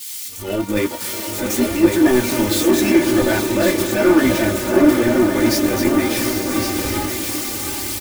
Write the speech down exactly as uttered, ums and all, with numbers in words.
Gold Label. That's the International Association of Athletic Federations Gold Label Race designation.